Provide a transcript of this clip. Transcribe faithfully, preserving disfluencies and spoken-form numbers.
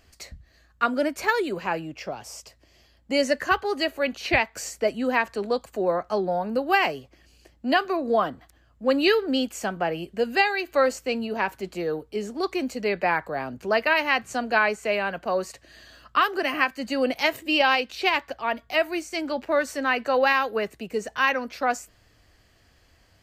I'm going to tell you how you trust. There's a couple different checks that you have to look for along the way. Number one, when you meet somebody, the very first thing you have to do is look into their background. Like I had some guy say on a post, I'm going to have to do an F B I check on every single person I go out with because I don't trust